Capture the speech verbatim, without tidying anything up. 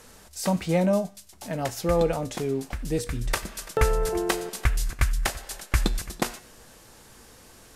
some piano, and I'll throw it onto this beat.